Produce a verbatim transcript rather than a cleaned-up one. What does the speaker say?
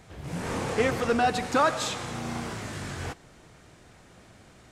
Here for the magic touch.